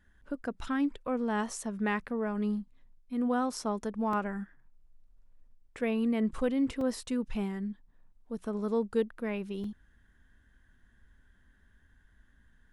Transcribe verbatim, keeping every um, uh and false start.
Cook a pint or less of macaroni in well-salted water. Drain and put into a stew pan with a little good gravy.